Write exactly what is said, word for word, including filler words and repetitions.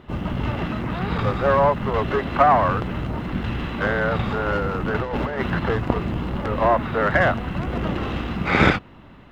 But they're also a big power, and uh, they don't make staples off their hands.